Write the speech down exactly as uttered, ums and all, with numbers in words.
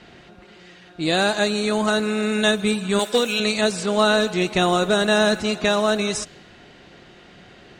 يا أيها النبي قل لأزواجك وبناتك ونساء